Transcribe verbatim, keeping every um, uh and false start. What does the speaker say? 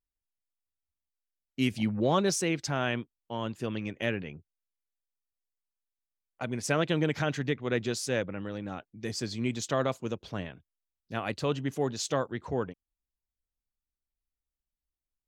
if you want to save time on filming and editing, I'm going to sound like I'm going to contradict what I just said, but I'm really not. They says you need to start off with a plan. Now, I told you before to start recording.